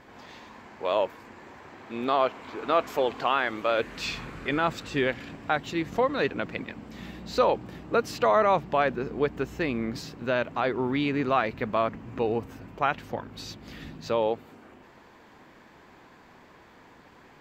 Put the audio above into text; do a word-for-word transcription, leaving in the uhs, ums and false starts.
well, not not full time, but enough to actually formulate an opinion. So let's start off by the, with the things that I really like about both platforms. So